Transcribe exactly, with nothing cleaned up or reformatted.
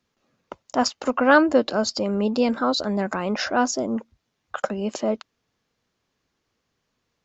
Das Programm wird aus dem Medienhaus an der Rheinstraße in Krefeld